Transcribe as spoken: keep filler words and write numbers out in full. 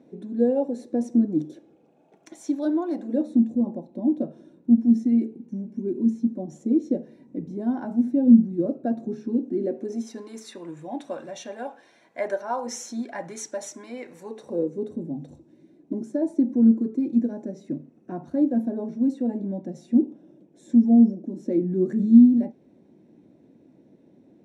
Douleurs spasmodiques. Si vraiment les douleurs sont trop importantes, vous pouvez, vous pouvez aussi penser eh bien, à vous faire une bouillotte, pas trop chaude, et la positionner sur le ventre. La chaleur aidera aussi à déspasmer votre, votre ventre. Donc ça, c'est pour le côté hydratation. Après, il va falloir jouer sur l'alimentation. Souvent, on vous conseille le riz, la